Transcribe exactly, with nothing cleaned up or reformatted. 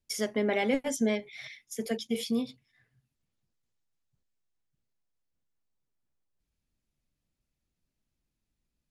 si ça te met mal à l'aise, mais c'est toi qui définis.